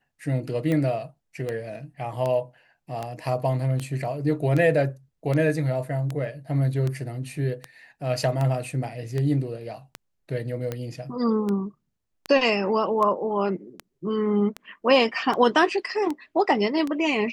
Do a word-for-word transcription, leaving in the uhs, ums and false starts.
这种得病的这个人，然后啊、他帮他们去找，就国内的国内的进口药非常贵，他们就只能去呃想办法去买一些印度的药。对你有没有印象？嗯，对，我我我，嗯，我也看，我当时看，我感觉那部电影